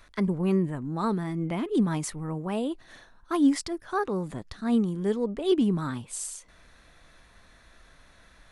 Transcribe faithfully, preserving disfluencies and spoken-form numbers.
And when the mama and daddy mice were away, I used to cuddle the tiny little baby mice.